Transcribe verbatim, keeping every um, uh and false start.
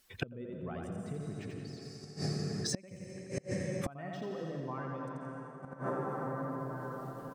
amid rising temperatures. Second, financial and environmental